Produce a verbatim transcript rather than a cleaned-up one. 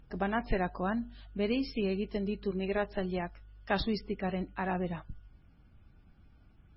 banatzerakoan bereizi egiten ditu migratzaileak kasuistikaren arabera.